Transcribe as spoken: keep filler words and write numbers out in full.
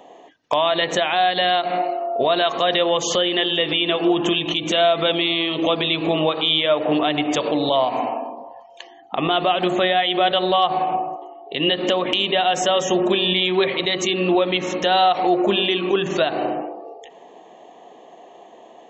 قال تعالى: ولقد وصينا الذين أوتوا الكتاب من قبلكم وإياكم أن اتقوا الله. أما بعد، فيا عباد الله، إن التوحيد أساس كل وحدة ومفتاح كل الألفة.